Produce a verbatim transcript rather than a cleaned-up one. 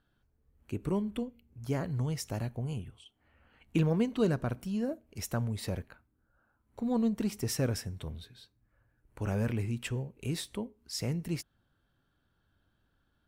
que pronto ya no estará con ellos. El momento de la partida está muy cerca. ¿Cómo no entristecerse entonces? Por haberles dicho esto, se ha entristecido.